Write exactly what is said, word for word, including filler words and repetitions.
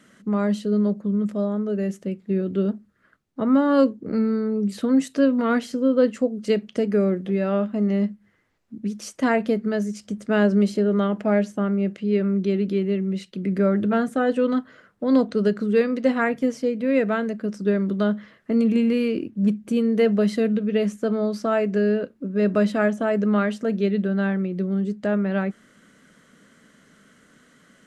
Marshall'ın okulunu falan da destekliyordu. Ama ım, sonuçta Marshall'ı da çok cepte gördü ya. Hani hiç terk etmez, hiç gitmezmiş ya da ne yaparsam yapayım geri gelirmiş gibi gördü. Ben sadece ona o noktada kızıyorum. Bir de herkes şey diyor ya, ben de katılıyorum buna. Hani Lily gittiğinde başarılı bir ressam olsaydı ve başarsaydı Marshall'a geri döner miydi? Bunu cidden merak